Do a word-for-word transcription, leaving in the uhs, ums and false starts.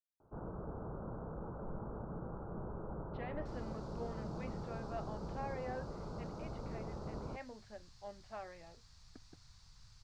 Jamieson was born in Westover, Ontario and educated in Hamilton, Ontario.